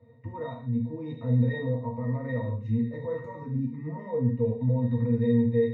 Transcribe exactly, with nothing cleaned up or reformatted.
Cultura di cui andremo a parlare oggi è qualcosa di molto molto presente